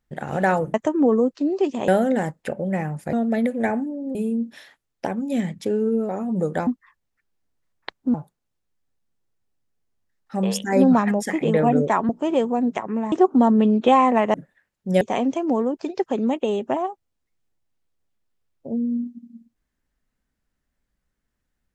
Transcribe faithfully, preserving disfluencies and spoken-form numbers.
ở đâu. Phải tới mùa lúa chín chứ vậy. Nhớ là chỗ nào phải có máy nước nóng đi tắm nha, chứ có không được đâu. Ừ. Homestay nhưng mà, mà một cái điều quan được. trọng một cái điều quan trọng là lúc mà mình ra là Nhớ. Tại em thấy mùa lúa chín chụp hình mới đẹp á. Ừ.